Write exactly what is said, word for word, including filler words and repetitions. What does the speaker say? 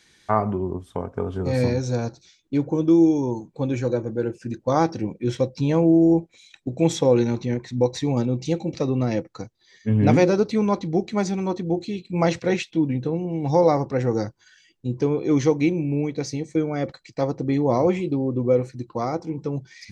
Ah, do, só aquela É, geração. exato. Eu quando, quando eu jogava Battlefield quatro, eu só tinha o, o console, né? Eu tinha o Xbox One, eu não tinha computador na época. Na Uhum. verdade, eu tinha um notebook, mas era um notebook mais para estudo, então não rolava para jogar. Então eu joguei muito, assim, foi uma época que tava também o auge do, do Battlefield quatro, então